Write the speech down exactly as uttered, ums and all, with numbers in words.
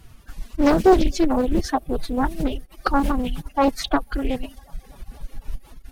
Another region only supports one economy: livestock rearing.